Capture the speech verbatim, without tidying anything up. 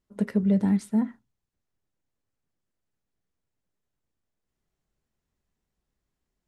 da kabul ederse.